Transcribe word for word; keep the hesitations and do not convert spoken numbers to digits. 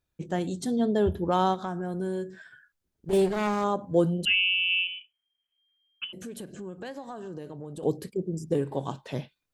일단 이천 년대로 돌아가면은 내가 먼저 애플 제품을 뺏어가지고 내가 먼저 어떻게든지 낼 것 같아.